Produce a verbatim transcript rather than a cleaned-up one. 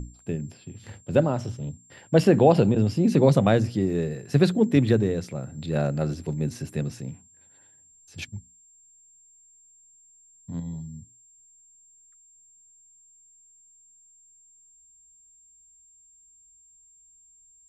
Entendi. Mas é massa, assim. Mas você gosta mesmo assim? Você gosta mais do que. Você fez quanto tempo de A D S lá? De análise de desenvolvimento de sistema, assim? Você... chegou- Hum,